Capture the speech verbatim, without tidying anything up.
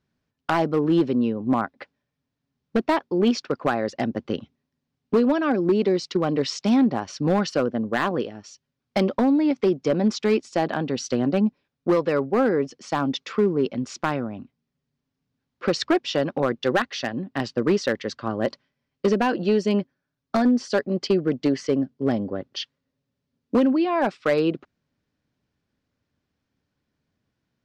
I believe in you, Mark. But that least requires empathy. We want our leaders to understand us more so than rally us, and only if they demonstrate said understanding will their words sound truly inspiring. Prescription, or direction, as the researchers call it, is about using uncertainty-reducing language. When we are afraid,